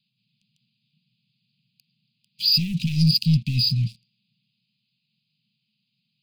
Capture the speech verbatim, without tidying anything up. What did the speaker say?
Все украинские песни.